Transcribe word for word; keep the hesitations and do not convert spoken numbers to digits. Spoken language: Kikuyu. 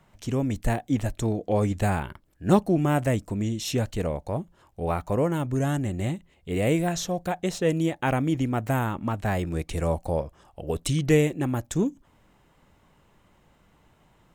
kilomita ithatũ o ithaa. No kuma thaa ikũmi cia kĩroko, gũgakorwo na mbura nene ĩrĩa ĩgacoka ĩcenie aramithi mathaa mathaa ĩmwe kĩroko. Gũtinde na matu